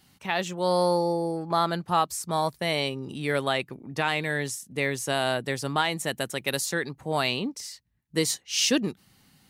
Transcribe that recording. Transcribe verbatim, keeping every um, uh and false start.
casual mom and pop small thing, you're like diners, there's a, there's a mindset that's like at a certain point, this shouldn't